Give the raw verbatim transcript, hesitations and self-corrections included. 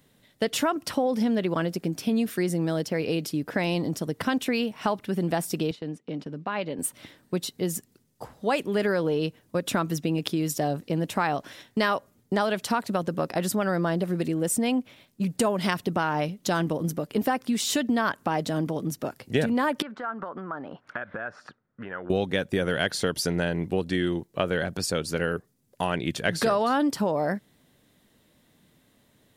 that Trump told him that he wanted to continue freezing military aid to Ukraine until the country helped with investigations into the Bidens, which is quite literally what Trump is being accused of in the trial. Now, now that I've talked about the book, I just want to remind everybody listening, you don't have to buy John Bolton's book. In fact, you should not buy John Bolton's book. Yeah. Do not give John Bolton money. At best, you know, we'll get the other excerpts and then we'll do other episodes that are on each excerpt. Go on tour.